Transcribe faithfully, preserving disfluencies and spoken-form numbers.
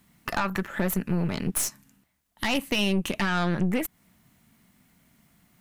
of the present moment. I think um, this